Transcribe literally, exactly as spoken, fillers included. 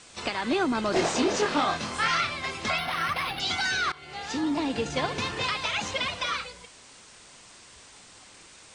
から目を守る新手法。不思議ないでしょ。